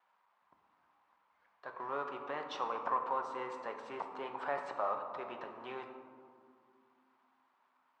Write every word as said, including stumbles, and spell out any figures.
The group eventually proposes the existing festival to be the new